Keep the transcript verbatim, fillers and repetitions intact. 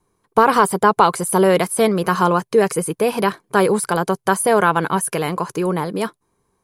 Parhaassa tapauksessa löydät sen, mitä haluat työksesi tehdä, tai uskallat ottaa seuraavan askeleen kohti unelmia.